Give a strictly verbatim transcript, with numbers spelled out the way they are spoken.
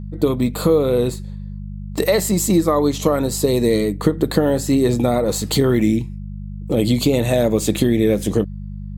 though, because the S E C is always trying to say that cryptocurrency is not a security. Like, you can't have a security that's a crypto.